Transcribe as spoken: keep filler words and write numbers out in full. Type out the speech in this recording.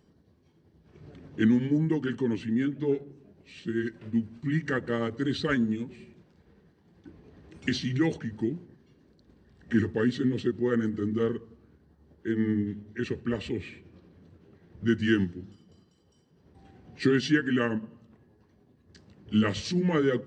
En un mundo que el conocimiento se duplica cada tres años, es ilógico que los países no se puedan entender en esos plazos de tiempo. Yo decía que la, la suma de